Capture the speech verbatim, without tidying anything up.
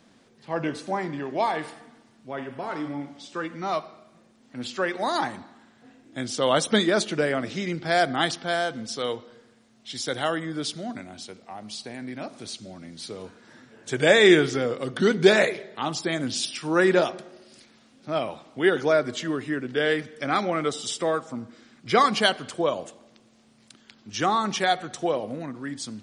It's hard to explain to your wife why your body won't straighten up in a straight line. And so I spent yesterday on a heating pad, an ice pad, and so she said, how are you this morning? I said, I'm standing up this morning. So today is a, a good day. I'm standing straight up. Oh, we are glad that you are here today. And I wanted us to start from John chapter twelve. John chapter twelve. I wanted to read some